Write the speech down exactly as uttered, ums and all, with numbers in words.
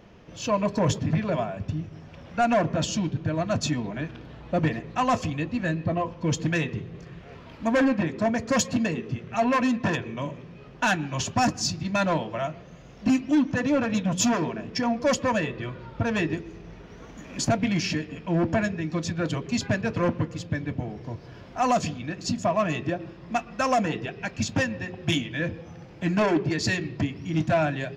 sono costi rilevanti da nord a sud della nazione, va bene, alla fine diventano costi medi. Ma voglio dire, come costi medi al loro interno hanno spazi di manovra di ulteriore riduzione, cioè un costo medio prevede, stabilisce o prende in considerazione chi spende troppo e chi spende poco. Alla fine si fa la media, ma dalla media a chi spende bene, e noi di esempi in Italia